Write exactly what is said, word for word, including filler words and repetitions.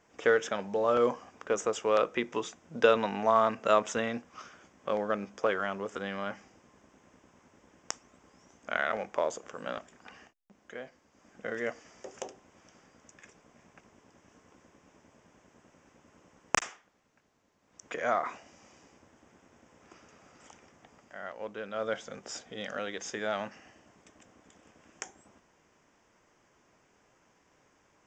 carrot's going to blow, because that's what people's done online that I've seen. But we're going to play around with it anyway. Alright, I'm going to pause it for a minute. Okay, there we go. Okay, ah. Alright, we'll do another since you didn't really get to see that one.